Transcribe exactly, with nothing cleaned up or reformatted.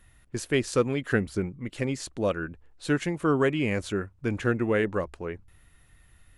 His face suddenly crimsoned. McKinney spluttered, searching for a ready answer, then turned away abruptly.